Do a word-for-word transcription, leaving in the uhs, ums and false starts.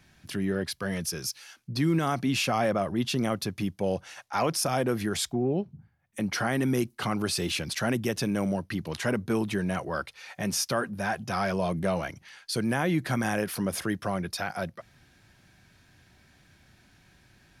through your experiences. Do not be shy about reaching out to people outside of your school and trying to make conversations, trying to get to know more people, try to build your network and start that dialogue going. So now you come at it from a three-pronged attack.